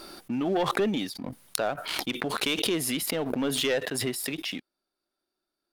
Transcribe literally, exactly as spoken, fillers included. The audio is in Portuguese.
no organismo, tá? E por que que existem algumas dietas restritivas?